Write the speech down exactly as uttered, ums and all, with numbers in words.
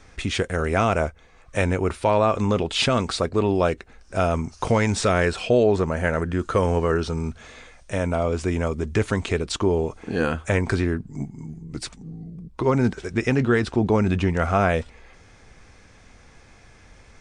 Piscia areata, and it would fall out in little chunks, like little like um, coin-size holes in my hair. And I would do comb overs, and and I was the you know the different kid at school. Yeah. And because you're it's going into the end of grade school, going into junior high.